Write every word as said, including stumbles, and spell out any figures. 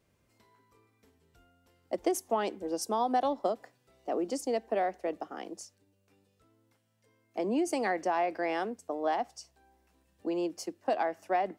At this point, there's a small metal hook that we just need to put our thread behind. And using our diagram to the left, we need to put our thread